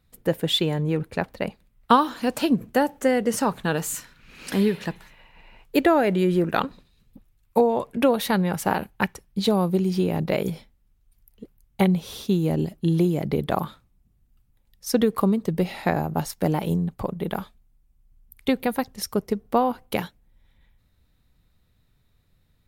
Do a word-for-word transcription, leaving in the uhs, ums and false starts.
lite för sen julklapp till dig. Ja, jag tänkte att det saknades en julklapp. Idag är det ju juldagen. Och då känner jag så här att jag vill ge dig en hel ledig dag. Så du kommer inte behöva spela in podd idag. Du kan faktiskt gå tillbaka